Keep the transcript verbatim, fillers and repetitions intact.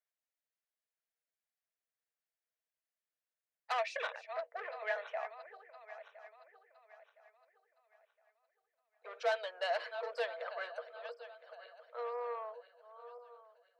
哦，是吗？为什么不让调？有专门的工作人员或者怎么样？嗯。